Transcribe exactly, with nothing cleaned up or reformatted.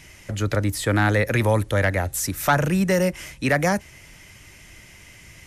tradizionale rivolto ai ragazzi. Fa ridere i ragazzi